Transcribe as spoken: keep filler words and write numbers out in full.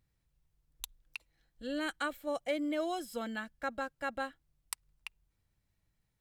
Lã afɔ enewo zɔna kabakaba.